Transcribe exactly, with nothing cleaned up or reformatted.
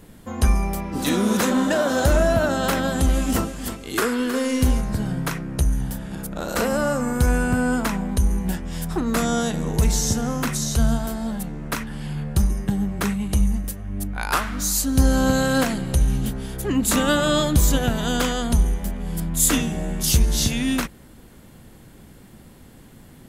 Downtown to treat you.